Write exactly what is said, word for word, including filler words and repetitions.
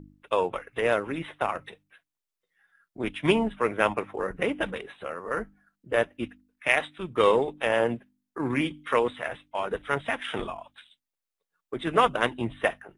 over. They are restarted, which means, for example, for a database server, that it has to go and reprocess all the transaction logs, which is not done in seconds.